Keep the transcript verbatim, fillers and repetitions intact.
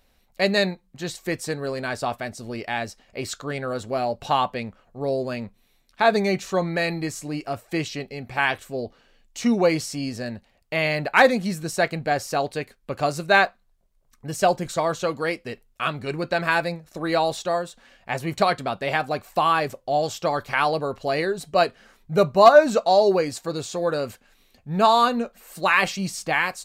And then just fits in really nice offensively as a screener as well, popping, rolling, having a tremendously efficient, impactful two-way season. And I think he's the second best Celtic because of that. The Celtics are so great that I'm good with them having three All-Stars. As we've talked about, they have like five All-Star caliber players, but the buzz always for the sort of non-flashy stats